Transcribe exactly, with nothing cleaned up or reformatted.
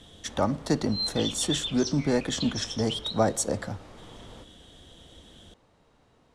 Stammte dem pfälzisch-württembergischen Geschlecht Weizsäcker.